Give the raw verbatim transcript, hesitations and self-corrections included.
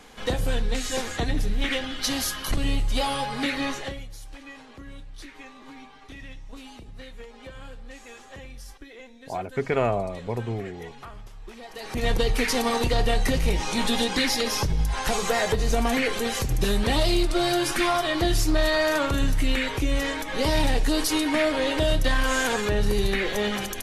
Definition and it's hidden. Just quit it, y'all niggas ain't spinning real chicken. We did it, we living. Y'all niggas ain't spitting. وعلى فكرة برضو we got that clean up that kitchen when we got done cooking. You do the dishes. Couple bad bitches on my hit list. The neighbors calling, the smell is kicking. Yeah, Gucci wearing the diamonds hitting.